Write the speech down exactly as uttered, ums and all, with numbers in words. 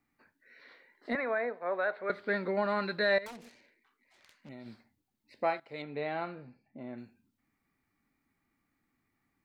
Anyway, well, that's what's been going on today. And Spike came down and